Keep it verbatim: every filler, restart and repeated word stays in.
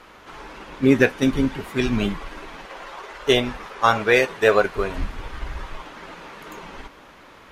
neither thinking to fill me in on where they were going.